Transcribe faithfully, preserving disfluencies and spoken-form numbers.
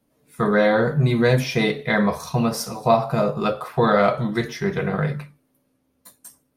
Fa réir, ní raibh sé ar mo chumas ghlacha le cúireadh Richard anuraidh.